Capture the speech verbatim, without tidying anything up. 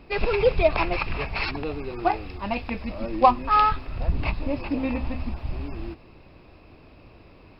Les profonditaires, avec... Ouais, avec le petit pois. Ah, laisse-moi le petit